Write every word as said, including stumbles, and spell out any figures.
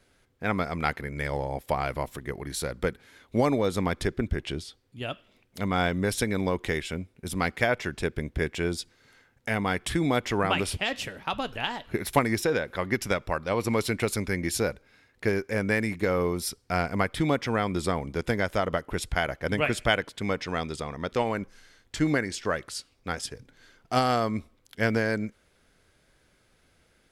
and I'm I'm not going to nail all five. I'll forget what he said. But one was, am I tipping pitches? Yep. Am I missing in location? Is my catcher tipping pitches? Am I too much around my this catcher? How about that? It's funny you say that. I'll get to that part. That was the most interesting thing he said. And then he goes, uh, am I too much around the zone? The thing I thought about Chris Paddock. I think right. Chris Paddock's too much around the zone. Am I throwing too many strikes? Nice hit. Um, and then